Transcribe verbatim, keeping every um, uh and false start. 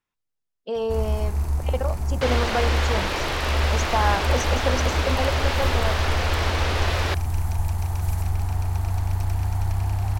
Eh, pero sí tenemos varias opciones. Está, es, esto, este tema de lo que me plantea